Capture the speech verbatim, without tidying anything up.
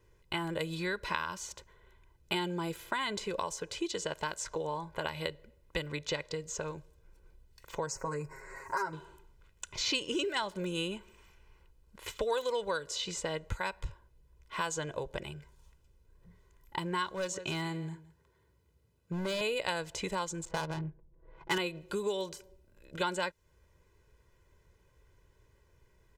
And a year passed, and my friend who also teaches at that school that I had been rejected so forcefully, um, she emailed me four little words. She said, "Prep has an opening." And that was in May of two thousand seven. And I Googled Gonzaga